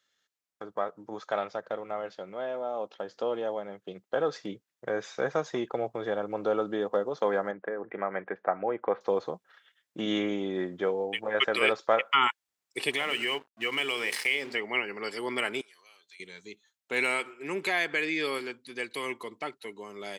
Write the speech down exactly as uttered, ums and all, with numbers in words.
Pues va- buscarán sacar una versión nueva, otra historia, bueno, en fin. Pero sí, es, es así como funciona el mundo de los videojuegos. Obviamente, últimamente está muy costoso y yo voy a ser de los... par- Ah, es que claro, yo, yo me lo dejé, entre, bueno, yo me lo dejé cuando era niño, claro, te quiero decir. Pero nunca he perdido del, del todo el contacto con la